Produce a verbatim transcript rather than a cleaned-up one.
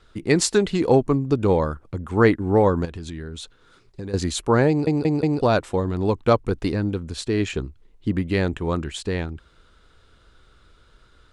The instant he opened the door, a great roar met his ears, and as he sprang on the platform and looked up at the end of the station, he began to understand.